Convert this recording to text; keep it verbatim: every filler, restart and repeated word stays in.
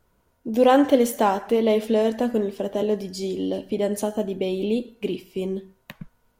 Durante l'estate lei flirta con il fratello di Jill, fidanzata di Bailey, Griffin.